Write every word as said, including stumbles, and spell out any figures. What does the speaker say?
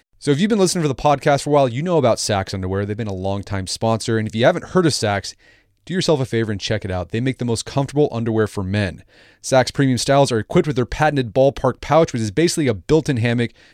So if you've been listening to the podcast for a while, you know about Saxx Underwear. They've been a long-time sponsor. And if you haven't heard of Saxx, do yourself a favor and check it out. They make the most comfortable underwear for men. Saxx premium styles are equipped with their patented ballpark pouch, which is basically a built-in hammock